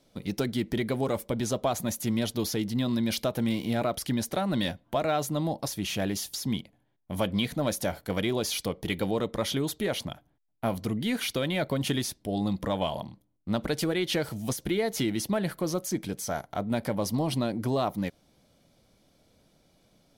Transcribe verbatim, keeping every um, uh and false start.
Итоги переговоров по безопасности между Соединенными Штатами и арабскими странами по-разному освещались в СМИ. В одних новостях говорилось, что переговоры прошли успешно, а в других, что они окончились полным провалом. На противоречиях в восприятии весьма легко зациклиться, однако, возможно, главный